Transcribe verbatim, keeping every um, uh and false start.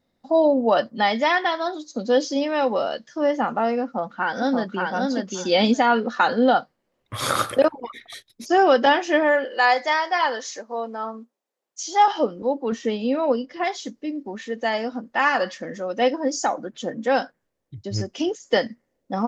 后我来加拿大当时纯粹是因为我特别想到一个很寒冷的地方去体验一下寒冷，所以我所以我当时来加拿大的时候呢，其实有很多不适应，因为我一开始并不是在一个很大的城市，我在一个很小的城镇，就是 Kingston。